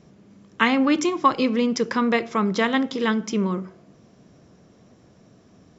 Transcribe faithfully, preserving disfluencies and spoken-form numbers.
I am waiting for Evelyn to come back from Jalan Kilang Timor.